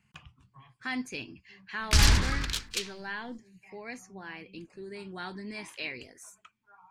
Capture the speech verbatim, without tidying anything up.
Hunting, however, is allowed forest-wide, including wilderness areas.